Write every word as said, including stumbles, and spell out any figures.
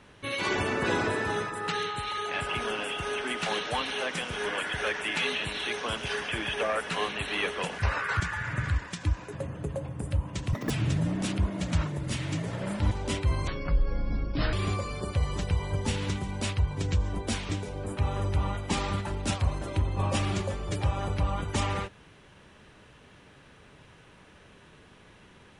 three point one seconds. We'll expect the engine sequencer to start on the vehicle.